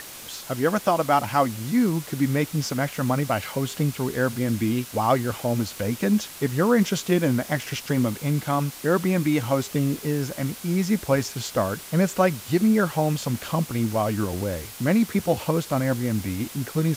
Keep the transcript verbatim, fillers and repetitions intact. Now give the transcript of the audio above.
Have you ever thought about how you could be making some extra money by hosting through Airbnb while your home is vacant? If you're interested in an extra stream of income, Airbnb hosting is an easy place to start, and it's like giving your home some company while you're away. Many people host on Airbnb, including